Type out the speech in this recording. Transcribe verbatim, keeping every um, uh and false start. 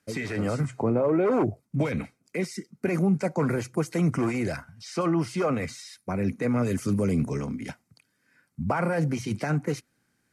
Sí, señor. Con la W. Bueno, es pregunta con respuesta incluida. Soluciones para el tema del fútbol en Colombia. Barras visitantes